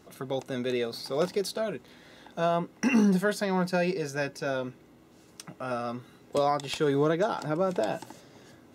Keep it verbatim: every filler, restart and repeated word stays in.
for both them videos. So let's get started. Um, the first thing I want to tell you is that, um, um, well, I'll just show you what I got. How about that?